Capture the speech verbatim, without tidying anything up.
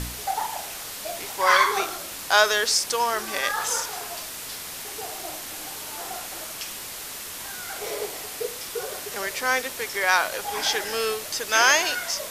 before the other storm hits. And we're trying to figure out if we should move tonight